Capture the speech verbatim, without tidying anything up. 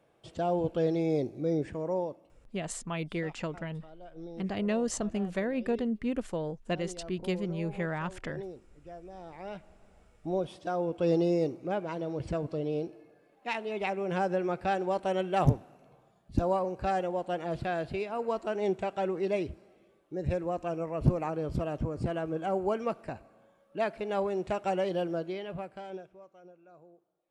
Yes, my dear children, and I know something very good and beautiful that is to be given you hereafter. سواء كان وطن أساسي أو وطن انتقلوا إليه مثل وطن الرسول عليه الصلاة والسلام الأول مكة، لكنه انتقل إلى المدينة فكانت وطنا له